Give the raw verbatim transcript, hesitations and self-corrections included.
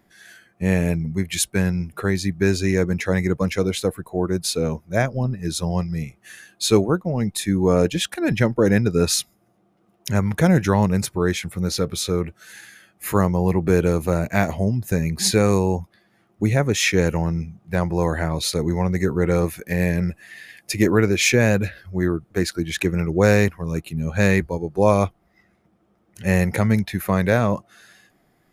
And we've just been crazy busy. I've been trying to get a bunch of other stuff recorded, so that one is on me. So we're going to uh, just kind of jump right into this. I'm kind of drawing inspiration from this episode from a little bit of uh, at-home thing. So we have a shed on down below our house that we wanted to get rid of, and to get rid of the shed, we were basically just giving it away. We're like, you know, hey, blah, blah, blah. And coming to find out,